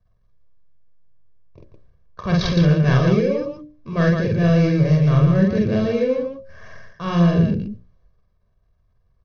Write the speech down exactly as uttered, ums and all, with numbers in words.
question on value, market value and non-market value. Um,